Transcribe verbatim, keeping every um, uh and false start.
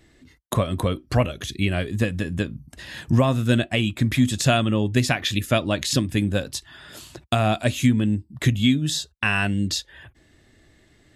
quote unquote product, you know, that the, the, rather than a computer terminal, this actually felt like something that uh, a human could use, and